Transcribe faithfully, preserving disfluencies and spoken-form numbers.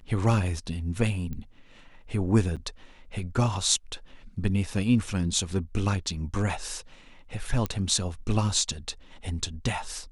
He writhed in vain. He withered. He gasped beneath the influence of the blighting breath. He felt himself blasted into death.